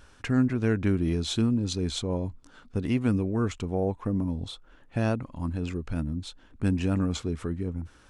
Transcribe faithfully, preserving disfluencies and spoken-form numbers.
turned to their duty as soon as they saw that even the worst of all criminals had, on his repentance, been generously forgiven.